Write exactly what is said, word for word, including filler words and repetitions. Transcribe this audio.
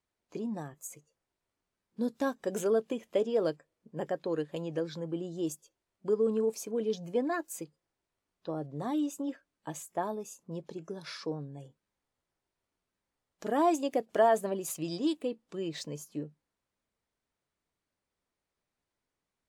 тринадцать. Но так как золотых тарелок, на которых они должны были есть, было у него всего лишь двенадцать, то одна из них осталась неприглашенной. Праздник отпраздновали с великой пышностью.